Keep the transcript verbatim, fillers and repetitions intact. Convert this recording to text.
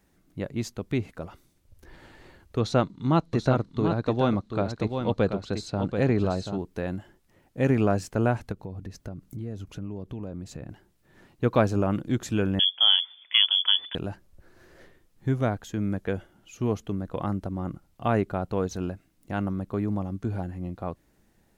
ja Isto Pihkala. Tuossa Matti Tuossa tarttui Matti aika voimakkaasti, aika voimakkaasti opetuksessaan, opetuksessaan erilaisuuteen, erilaisista lähtökohdista Jeesuksen luo tulemiseen. Jokaisella on yksilöllinen hyväksymmekö, suostummeko antamaan aikaa toiselle ja annammeko Jumalan pyhän hengen kautta